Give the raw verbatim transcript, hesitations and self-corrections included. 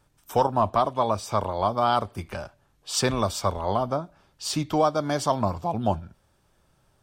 Forma part de la Serralada Àrtica, sent la serralada situada més al nord del món.